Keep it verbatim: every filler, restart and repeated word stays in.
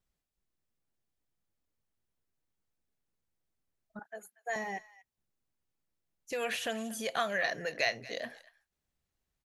哇塞，就生机盎然的感觉。